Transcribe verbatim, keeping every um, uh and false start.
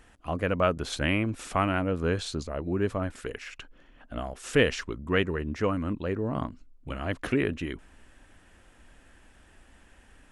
I'll get about the same fun out of this as I would if I fished, and I'll fish with greater enjoyment later on, when I've cleared you.